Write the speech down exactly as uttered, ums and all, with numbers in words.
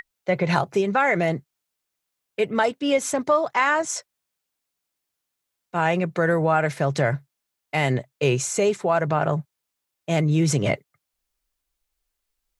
that could help the environment. It might be as simple as buying a Brita water filter and a safe water bottle and using it.